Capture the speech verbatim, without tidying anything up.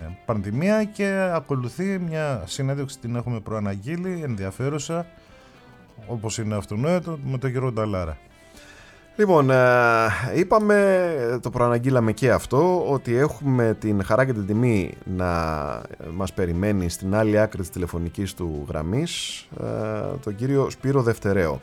πανδημία και ακολουθεί μια συνέντευξη, την έχουμε προαναγγείλει, ενδιαφέρουσα, όπως είναι αυτονόητο, με τον κύριο Νταλάρα. Λοιπόν, είπαμε, το προαναγγείλαμε και αυτό, ότι έχουμε την χαρά και την τιμή να μας περιμένει στην άλλη άκρη της τηλεφωνικής του γραμμής τον κύριο Σπύρο Δευτερέο.